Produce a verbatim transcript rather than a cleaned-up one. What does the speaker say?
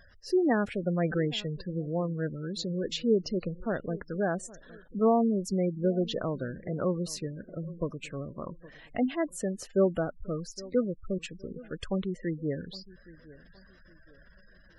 Soon after the migration to the warm rivers, in which he had taken part like the rest, Braun was made village elder and overseer of Bogucharovo, and had since filled that post irreproachably for twenty-three years.